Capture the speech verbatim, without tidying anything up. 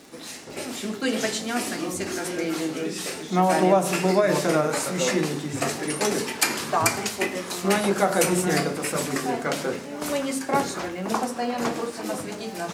В общем, кто не подчинялся, они всех расстрелили. Ну вот у вас бывает, когда священники здесь приходят? Да, приходят. Ну они как объясняют это событие? Как-то? Мы не спрашивали, мы постоянно просто насветить наш.